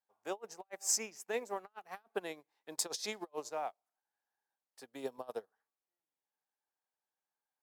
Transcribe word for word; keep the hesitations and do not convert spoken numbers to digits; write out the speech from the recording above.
Village life ceased. Things were not happening until she rose up to be a mother.